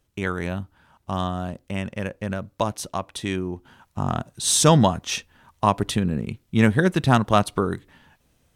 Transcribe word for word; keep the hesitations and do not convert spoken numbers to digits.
area, uh, and it, it abuts up to uh, so much opportunity. You know, here at the town of Plattsburgh,